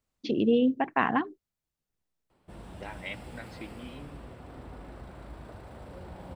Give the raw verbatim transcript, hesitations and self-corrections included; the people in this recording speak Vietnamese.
Chị đi, vất vả lắm. Dạ em cũng đang suy nghĩ.